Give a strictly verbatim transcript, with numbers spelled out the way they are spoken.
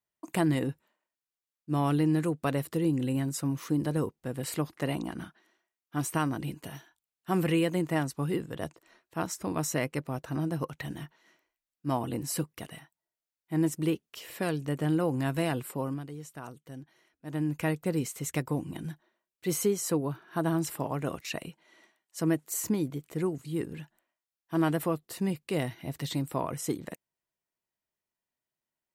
Åka nu. Malin ropade efter ynglingen som skyndade upp över slotterängarna. Han stannade inte. Han vred inte ens på huvudet, fast hon var säker på att han hade hört henne. Malin suckade. Hennes blick följde den långa välformade gestalten med den karaktäristiska gången. Precis så hade hans far rört sig, som ett smidigt rovdjur. Han hade fått mycket efter sin far Sivert.